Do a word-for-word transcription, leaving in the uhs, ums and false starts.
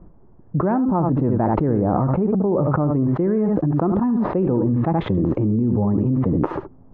Gram-positive bacteria are capable of causing serious and sometimes fatal infections in newborn infants.